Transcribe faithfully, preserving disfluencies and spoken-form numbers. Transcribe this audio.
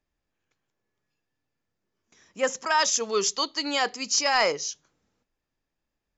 я спрашиваю что ты не отвечаешь